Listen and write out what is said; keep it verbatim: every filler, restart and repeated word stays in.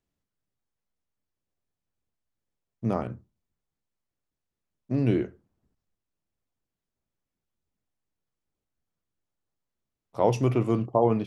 Nein. Nö. Rauschmittel würden Paul nicht